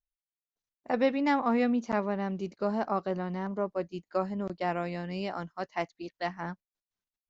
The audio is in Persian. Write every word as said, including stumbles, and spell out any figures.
و ببینم آیا میتوانم دیدگاه عاقلانه‌ام را با دیدگاه نوگرایانهی آنها تطبیق دهم.